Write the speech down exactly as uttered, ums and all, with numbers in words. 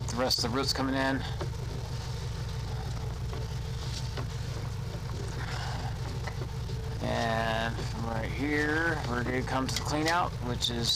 The rest of the roots coming in. And from right here, we're going to come to the clean out, which is